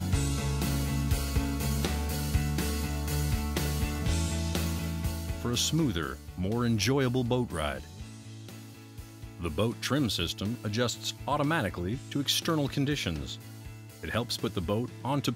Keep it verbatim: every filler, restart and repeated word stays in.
For a smoother, more enjoyable boat ride. The boat trim system adjusts automatically to external conditions. It helps put the boat onto